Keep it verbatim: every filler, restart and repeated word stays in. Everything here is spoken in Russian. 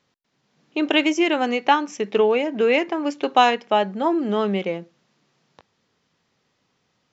Импровизированные танцы трое дуэтом выступают в одном номере.